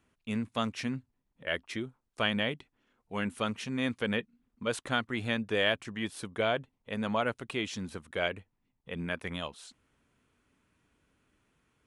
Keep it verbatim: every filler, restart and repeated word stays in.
in function actu, finite, or in function infinite, must comprehend the attributes of God and the modifications of God, and nothing else.